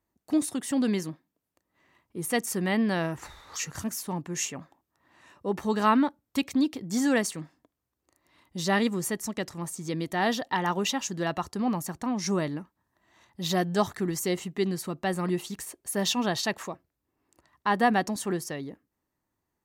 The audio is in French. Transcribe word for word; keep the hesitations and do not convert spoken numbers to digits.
construction de maisons. Et cette semaine, euh, je crains que ce soit un peu chiant. Au programme, technique d'isolation. J'arrive au sept cent quatre-vingt-sixième étage à la recherche de l'appartement d'un certain Joël. J'adore que le C F U P ne soit pas un lieu fixe, ça change à chaque fois. Ada m'attend sur le seuil.